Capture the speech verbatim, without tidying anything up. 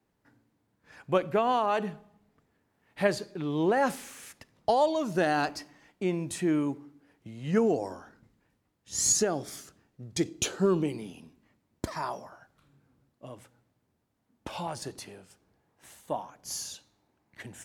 But God has left all of that into your self-determining power of positive thoughts.